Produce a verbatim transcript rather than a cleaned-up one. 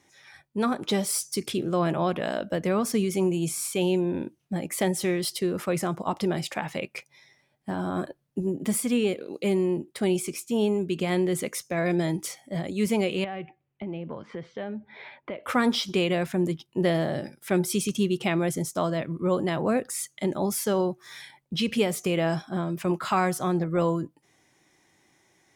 not just to keep law and order, but they're also using these same like sensors to, for example, optimize traffic. Uh, the city in twenty sixteen began this experiment uh, using an A I-enabled system that crunched data from the the from C C T V cameras installed at road networks and also G P S data um, from cars on the road.